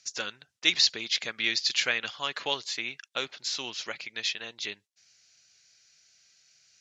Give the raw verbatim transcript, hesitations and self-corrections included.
done, Deep Speech can be used to train a high-quality, open-source recognition engine.